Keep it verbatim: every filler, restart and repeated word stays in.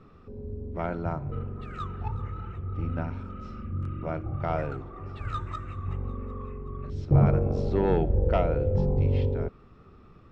war lang, die Nacht war kalt. Es waren so kalt die Stadt.